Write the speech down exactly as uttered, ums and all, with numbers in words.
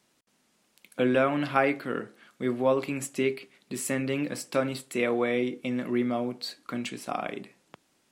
A lone hiker with walking stick descending a stony stairway in remote countryside.